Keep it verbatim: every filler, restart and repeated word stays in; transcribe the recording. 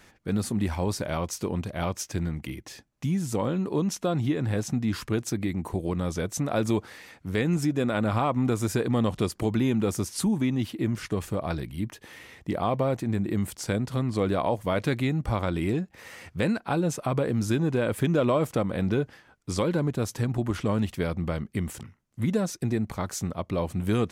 wenn es um die Hausärzte und Ärztinnen geht. Die sollen uns dann hier in Hessen die Spritze gegen Corona setzen. Also wenn sie denn eine haben, das ist ja immer noch das Problem, dass es zu wenig Impfstoff für alle gibt. Die Arbeit in den Impfzentren soll ja auch weitergehen, parallel. Wenn alles aber im Sinne der Erfinder läuft am Ende, soll damit das Tempo beschleunigt werden beim Impfen. Wie das in den Praxen ablaufen wird,